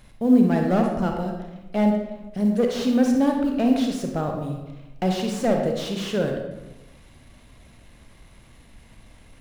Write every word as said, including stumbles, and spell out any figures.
Only my love, Papa, and, and that she must not be anxious about me, as she said that she should.